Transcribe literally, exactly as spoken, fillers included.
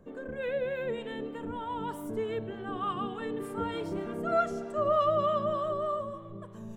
Grünen Gras, die blauen Veilchen so stumm,